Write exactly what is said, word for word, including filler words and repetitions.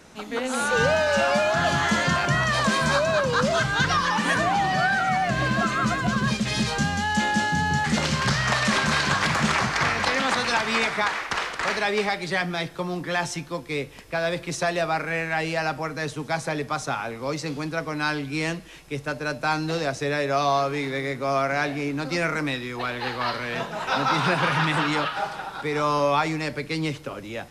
Bene. Tenemos otra vieja, otra vieja que ya es, es como un clásico que cada vez que sale a barrer ahí a la puerta de su casa le pasa algo. Hoy se encuentra con alguien que está tratando de hacer aeróbic, de que corre, alguien no tiene remedio igual que corre, ¿eh? No tiene remedio, pero hay una pequeña historia.